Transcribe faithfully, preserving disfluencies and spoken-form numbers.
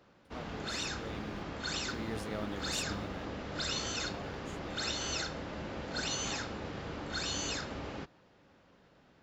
probably three years ago when they were just